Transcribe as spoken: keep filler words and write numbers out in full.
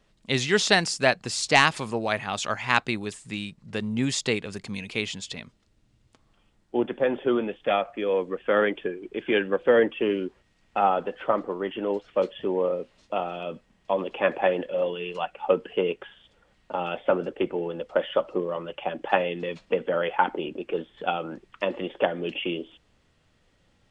Is your sense that the staff of the White House are happy with the, the new state of the communications team? Well, it depends who in the staff you're referring to. If you're referring to uh, the Trump originals, folks who were uh, on the campaign early, like Hope Hicks, uh, some of the people in the press shop who were on the campaign, they're, they're very happy because um, Anthony Scaramucci is